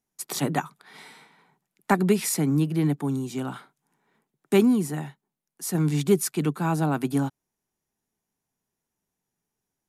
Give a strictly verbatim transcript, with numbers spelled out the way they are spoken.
Středa. Tak bych se nikdy neponížila. Peníze jsem vždycky dokázala vydělat.